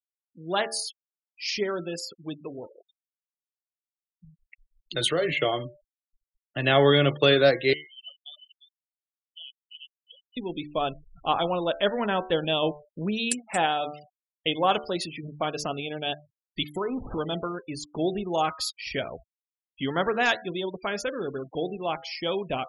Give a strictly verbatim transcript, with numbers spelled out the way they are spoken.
let's share this with the world. That's right, Sean. And now we're going to play that game. It will be fun. Uh, I want to let everyone out there know we have a lot of places you can find us on the internet. The phrase to remember is Goldilocks Show. If you remember that, you'll be able to find us everywhere. We're goldilocks show dot